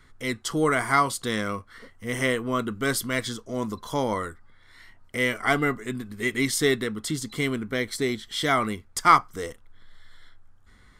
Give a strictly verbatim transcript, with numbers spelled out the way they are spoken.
and tore the house down and had one of the best matches on the card. And I remember they said that Batista came in the backstage shouting, "Top that."